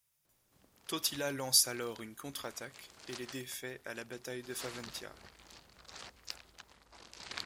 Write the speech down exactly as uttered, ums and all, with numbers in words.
Totila lance alors une contre-attaque et les défait à la bataille de Faventia.